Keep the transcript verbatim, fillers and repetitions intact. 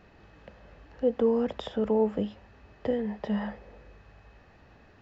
эдуард суровый тнт